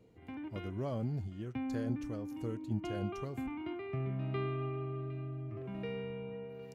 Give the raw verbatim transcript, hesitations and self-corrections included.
or the run here, ten, twelve, thirteen, ten, twelve.